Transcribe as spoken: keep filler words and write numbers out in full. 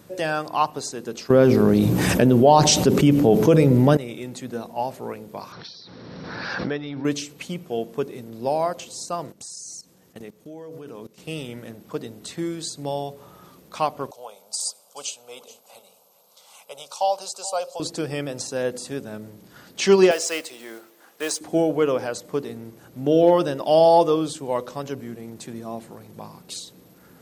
down opposite the treasury and watched the people putting money into the offering box. Many rich people put in large sums, and a poor widow came and put in two small copper coins, which made a penny. And he called his disciples to him and said to them, "Truly I say to you, this poor widow has put in more than all those who are contributing to the offering box.